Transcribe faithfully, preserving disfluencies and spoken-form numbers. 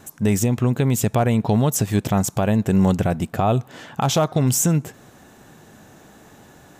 De exemplu, încă mi se pare incomod să fiu transparent în mod radical, așa cum sunt